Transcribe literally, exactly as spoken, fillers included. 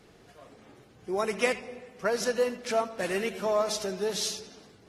You want to get President Trump at any cost, and this